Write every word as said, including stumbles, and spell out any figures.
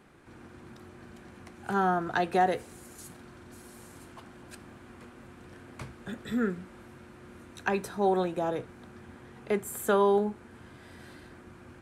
Um, I get it. I totally get it. It's so,